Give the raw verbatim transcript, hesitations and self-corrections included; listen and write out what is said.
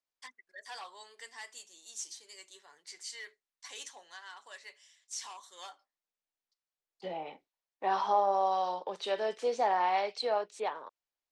她选择她老公跟她弟弟一起去那个地方，只是陪同啊，或者是巧合。对，然后我觉得接下来就要讲